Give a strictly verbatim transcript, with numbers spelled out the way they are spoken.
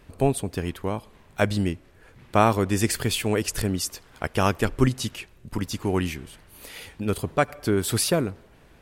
pan de son territoire abîmé par des expressions extrémistes à caractère politique, politico-religieuse. Notre pacte social